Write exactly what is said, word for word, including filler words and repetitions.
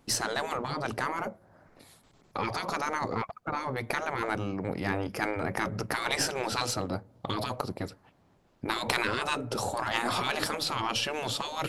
يسلموا لبعض الكاميرا. اعتقد انا اعتقد هو بيتكلم عن الم... يعني كان كانت كواليس المسلسل ده، اعتقد كده. إن هو كان عدد خرا يعني حوالي خمسة وعشرين مصور